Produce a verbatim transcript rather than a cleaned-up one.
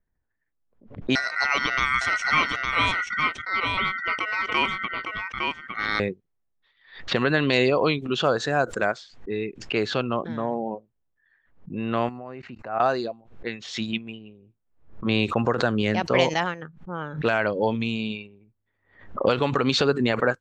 Y eh, siempre en el medio o incluso a veces atrás, eh, que eso no, Mm, no, no modificaba, digamos, en sí mi, mi que comportamiento, aprendas o no. Ah, claro, o mi, o el compromiso que tenía para